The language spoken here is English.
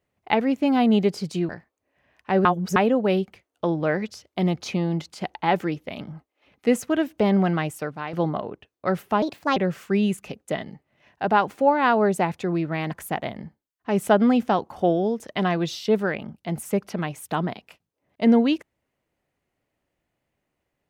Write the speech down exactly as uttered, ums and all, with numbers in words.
Everything I needed to do. I was wide awake, alert, and attuned to everything. This would have been when my survival mode, or fight, flight, or freeze kicked in. About four hours after we ran set in, I suddenly felt cold and I was shivering and sick to my stomach. In the week